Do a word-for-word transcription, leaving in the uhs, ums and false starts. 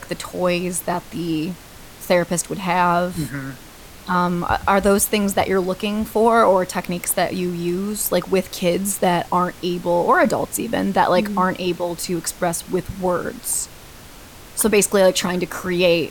the toys that the therapist would have. Mm-hmm. Um, are those things that you're looking for, or techniques that you use, like with kids that aren't able, or adults even, that like mm-hmm. aren't able to express with words? So basically like trying to create